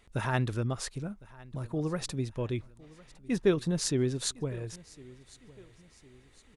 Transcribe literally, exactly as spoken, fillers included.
The hand of the muscular, like all the rest of his body, is built in a series of squares.